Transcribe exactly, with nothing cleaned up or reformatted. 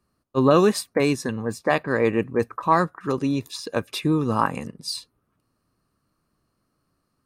The lowest basin was decorated with carved reliefs of two lions.